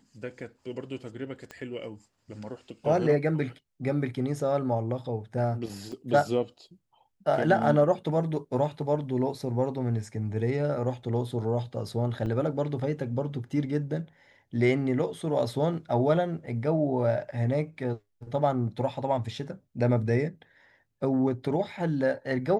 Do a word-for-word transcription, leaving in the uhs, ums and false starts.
ده كانت برضو تجربة كانت حلوة قوي لما رحت اه اللي هي القاهرة. جنب الك... جنب الكنيسة اه المعلقة وبتاع. بز... ف بالظبط. آه لا كان انا رحت برضو رحت برضو الاقصر برضو من اسكندرية، رحت الاقصر ورحت اسوان. خلي بالك برضو فايتك برضو كتير جدا، لان الاقصر واسوان اولا الجو هناك طبعا تروحها طبعا في الشتاء ده مبدئيا، وتروح ال- الجو